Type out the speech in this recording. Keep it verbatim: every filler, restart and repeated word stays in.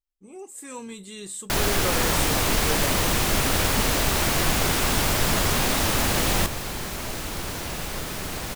Nenhum filme de super-herói.